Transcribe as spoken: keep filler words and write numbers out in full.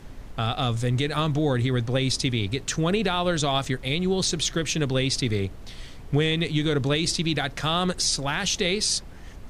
uh, of and get on board here with Blaze T V. Get twenty dollars off your annual subscription to Blaze T V when you go to blaze t v dot com slash Deace.